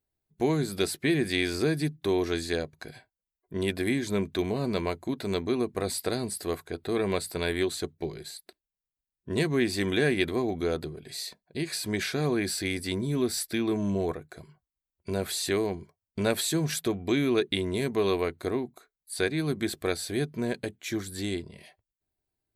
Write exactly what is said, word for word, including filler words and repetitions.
Поезда спереди и сзади тоже зябко. Недвижным туманом окутано было пространство, в котором остановился поезд. Небо и земля едва угадывались. Их смешало и соединило с стылым мороком. На всем, на всем, что было и не было вокруг, царило беспросветное отчуждение.